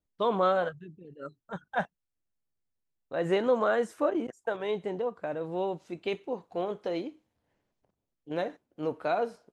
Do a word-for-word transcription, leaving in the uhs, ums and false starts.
Tomara, viu, Pedrão? Mas aí no mais foi isso também, entendeu, cara? Eu vou, fiquei por conta aí, né? No caso.